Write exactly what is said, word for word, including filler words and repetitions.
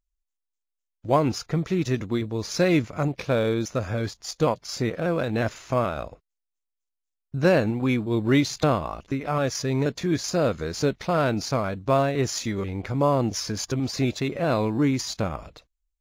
Once completed, we will save and close the hosts.conf file. Then we will restart the i singer two service at client side by issuing command systemctl restart.